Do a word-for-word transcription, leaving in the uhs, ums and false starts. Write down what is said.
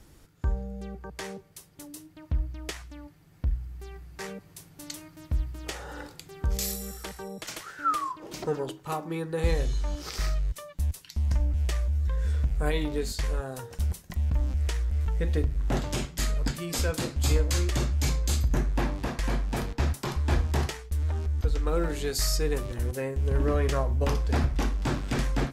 Almost popped me in the head. Alright, you just uh, hit the a piece of it gently, because the motors just sit in there. They, they're really not bolted.